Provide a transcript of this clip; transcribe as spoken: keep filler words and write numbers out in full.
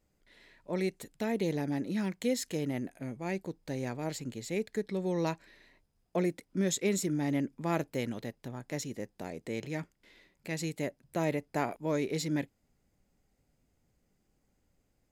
Olit taide-elämän ihan keskeinen vaikuttaja varsinkin seitsemänkymmentäluvulla. Olit myös ensimmäinen varteenotettava käsitetaiteilija. Käsitetaidetta voi esimerkiksi